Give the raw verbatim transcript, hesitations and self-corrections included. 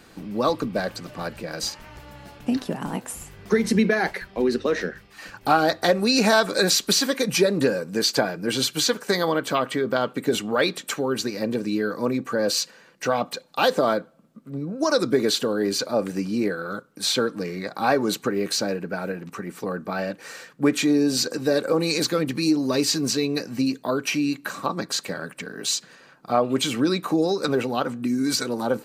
Welcome back to the podcast. Thank you, Alex. Great to be back. Always a pleasure. Uh, and we have a specific agenda this time. There's a specific thing I want to talk to you about because right towards the end of the year, Oni Press dropped, I thought, one of the biggest stories of the year. Certainly, I was pretty excited about it and pretty floored by it, which is that Oni is going to be licensing the Archie comics characters. Uh, which is really cool, and there's a lot of news and a lot of